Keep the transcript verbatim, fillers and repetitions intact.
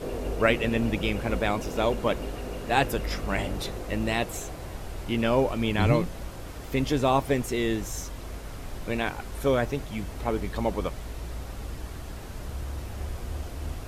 right? And then the game kind of balances out, but that's a trend. And that's, you know, I mean, mm-hmm. I don't, Finch's offense is, I mean, I, Phil, I think you probably could come up with a